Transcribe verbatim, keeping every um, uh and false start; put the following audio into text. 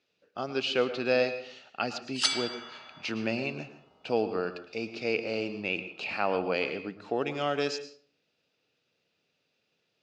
On the show today, I speak with Jermaine Tolbert, aka Nate Calloway, a recording artist